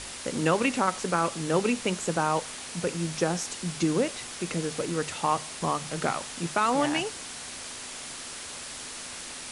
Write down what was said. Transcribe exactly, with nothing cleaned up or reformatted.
that nobody talks about, nobody thinks about, but you just do it because it's what you were taught long ago. You following yeah. me?